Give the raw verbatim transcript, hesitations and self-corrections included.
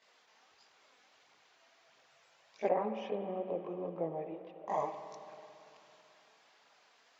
Раньше надо было говорить а